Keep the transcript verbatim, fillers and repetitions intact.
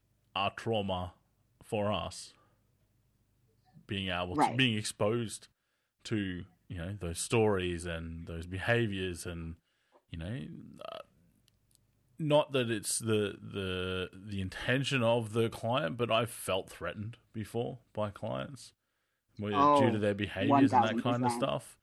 a trauma for us. Being able right. to, being exposed to, you know, those stories and those behaviors and, you know, uh, not that it's the, the, the intention of the client, but I've felt threatened before by clients oh, due to their behaviors and that kind of stuff.